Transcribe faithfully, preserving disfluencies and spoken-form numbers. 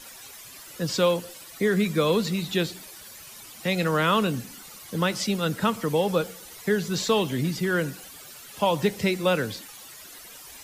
And so here he goes. He's just hanging around, and it might seem uncomfortable, but here's the soldier. He's hearing Paul dictate letters.